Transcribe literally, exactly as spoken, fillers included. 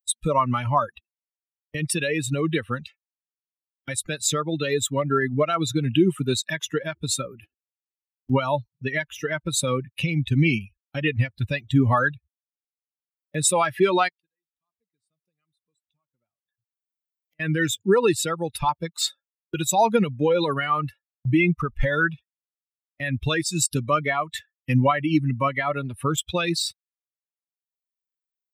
put on my heart. And today is no different. I spent several days wondering what I was going to do for this extra episode. Well, the extra episode came to me. I didn't have to think too hard. And so I feel like and there's really several topics, but it's all going to boil around being prepared and places to bug out and why to even bug out in the first place.